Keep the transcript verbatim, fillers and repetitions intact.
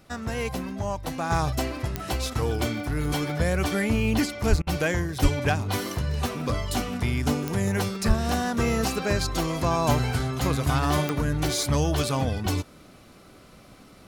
They can walk about, strolling through the meadow green is pleasant, there's no doubt. But to me the winter time is the best of all, 'cause I found when the snow was on